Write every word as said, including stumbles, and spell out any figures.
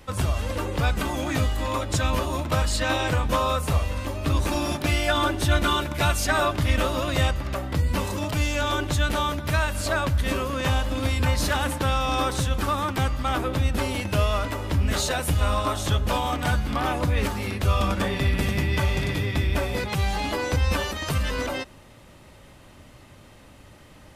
بگوی و کوچه و بر شهر بازار تو خوبی آنچنان کس شوقی رویت تو خوبی آنچنان کس شوقی رویت وی نشست عاشقانت محو دیدار نشست عاشقانت محو دیداره